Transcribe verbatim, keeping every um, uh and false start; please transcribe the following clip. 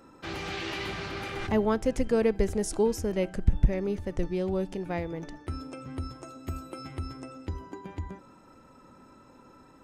I wanted to go to business school so that it could prepare me for the real work environment.